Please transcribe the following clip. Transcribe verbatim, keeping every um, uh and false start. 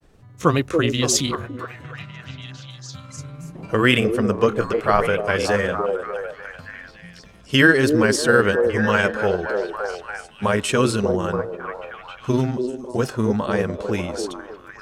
from a previous year. A reading from the book of the prophet Isaiah. Here is my servant whom I uphold, my chosen one, whom with whom I am pleased.